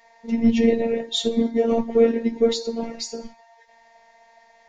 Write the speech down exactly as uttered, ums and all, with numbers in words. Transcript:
Di genere somigliano a quelli di questo maestro.